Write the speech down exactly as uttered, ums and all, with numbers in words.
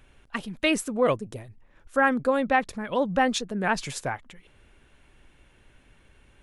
I can face the world again, for I am going back to my old bench at the master's factory.